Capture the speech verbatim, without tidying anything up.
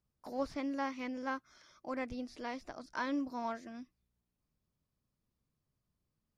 Großhändler, Händler oder Dienstleister aus allen Branchen.